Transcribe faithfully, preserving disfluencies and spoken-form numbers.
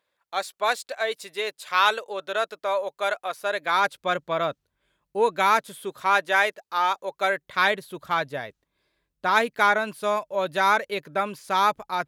स्पष्ट अछि जे छाल ओदरत तऽ ओकर असर गाछ पर पड़त, ओ गाछ सुखा जायत आ ओकर ठाढ़ि सुखा जायत, ताहि कारण सँ औजार एकदम साफ आ